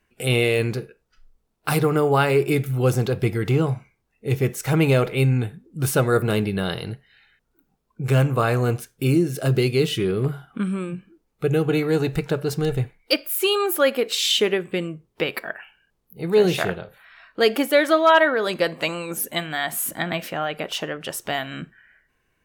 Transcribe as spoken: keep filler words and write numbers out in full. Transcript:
And I don't know why it wasn't a bigger deal. If it's coming out in the summer of ninety-nine, gun violence is a big issue, mm-hmm. but nobody really picked up this movie. It seems like it should have been bigger. It really sure. should have. Like, because there's a lot of really good things in this, and I feel like it should have just been